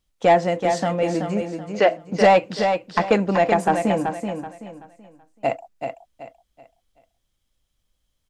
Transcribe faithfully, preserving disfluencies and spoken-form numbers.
que a gente que chama a gente ele chama de Jack, Jack, Jack, Jack, aquele boneco assassino. assassino. É, é,